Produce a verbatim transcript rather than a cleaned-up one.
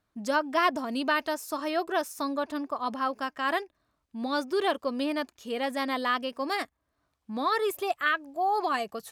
जग्गाधनीबाट सहयोग र सङ्गठनको अभावका कारण मजदुरहरूको मेहनत खेर जान लागेकोमा म रिसले आगो भएको छु।